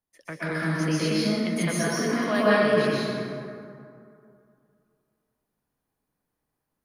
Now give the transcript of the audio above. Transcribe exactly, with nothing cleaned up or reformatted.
are condensation and subsequent coagulation.